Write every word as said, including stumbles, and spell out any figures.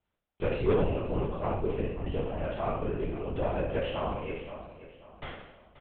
Datierung und Monograph befinden sich auf einer Tafel links unterhalb der Schranke.